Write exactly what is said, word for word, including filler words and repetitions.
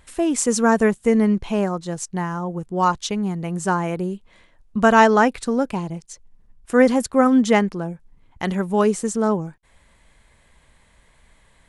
Face is rather thin and pale just now with watching and anxiety, but I like to look at it, for it has grown gentler, and her voice is lower.